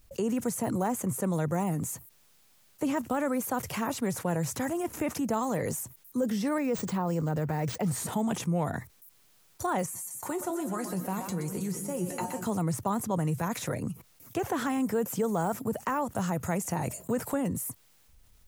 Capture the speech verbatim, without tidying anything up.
eighty percent less than similar brands. They have buttery soft cashmere sweaters starting at fifty dollars, luxurious Italian leather bags, and so much more. Plus, Quince only works with factories that use safe, ethical, and responsible manufacturing. Get the high-end goods you'll love without the high price tag with Quince.